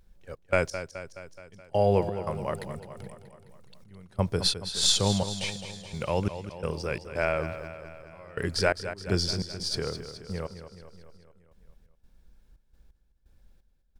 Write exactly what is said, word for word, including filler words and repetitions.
Yep, that's, that's, that's, that's, that's all around marketing. You encompass so much, and all the details that you have are exactly business to, you know.